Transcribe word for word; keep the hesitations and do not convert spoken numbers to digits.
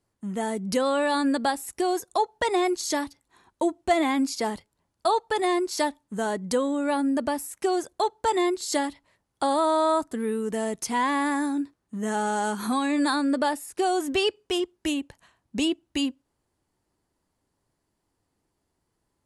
The door on the bus goes open and shut, open and shut, open and shut. The door on the bus goes open and shut, all through the town. The horn on the bus goes beep, beep, beep, beep, beep.